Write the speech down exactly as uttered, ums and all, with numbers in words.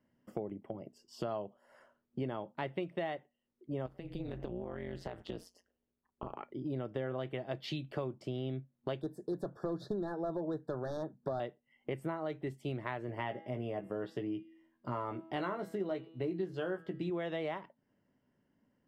forty points. So, you know, I think that, you know, thinking that the Warriors have just, uh, you know, they're like a, a cheat code team. Like it's it's approaching that level with Durant, but it's not like this team hasn't had any adversity. Um, and honestly, like they deserve to be where they at.